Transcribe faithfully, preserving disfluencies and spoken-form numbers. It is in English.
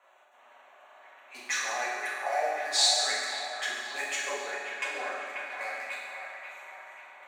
He tried with all his strength to wrench open the door of the Democratic.